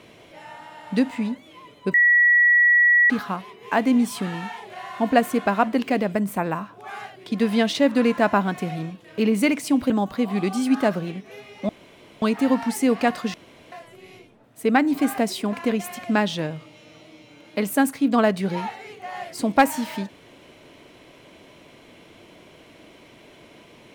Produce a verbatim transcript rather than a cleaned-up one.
Depuis, le Pira a démissionné, remplacé par Abdelkader Ben Salah, qui devient chef de l'État par intérim, et les élections prévues le dix-huit avril ont été repoussées au quatre juillet. Ces manifestations ont caractéristiques majeures. Elles s'inscrivent dans la durée, sont pacifiques,